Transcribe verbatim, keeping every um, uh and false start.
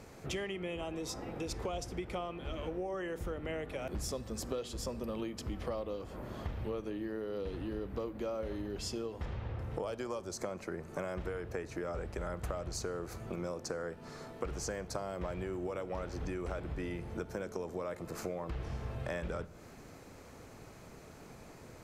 journeyman on this this quest to become a warrior for America. It's something special, something elite to be proud of, whether you're a, you're a boat guy or you're a SEAL. Well, I do love this country, and I'm very patriotic, and I'm proud to serve in the military. But at the same time, I knew what I wanted to do had to be the pinnacle of what I can perform. And uh,